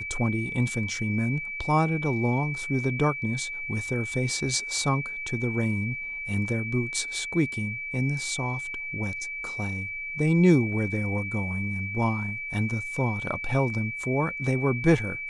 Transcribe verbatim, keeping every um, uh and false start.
The twenty infantrymen plodded along through the darkness with their faces sunk to the rain and their boots squeaking in the soft, wet clay. They knew where they were going and why, and the thought upheld them, for they were bitter